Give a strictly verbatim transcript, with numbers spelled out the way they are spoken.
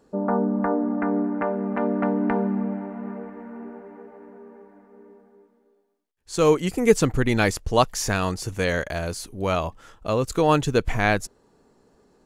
So you can get some pretty nice pluck sounds there as well. Uh, let's go on to the pads.